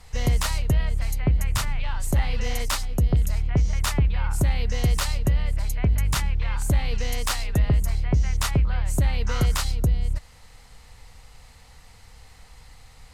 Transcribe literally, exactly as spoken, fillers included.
bitch. Say bitch. Say bitch. Say bitch. Say bitch. Say bitch.